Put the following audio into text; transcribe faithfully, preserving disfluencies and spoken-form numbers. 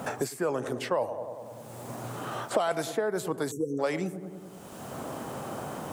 is still in control. So I had to share this with this young lady.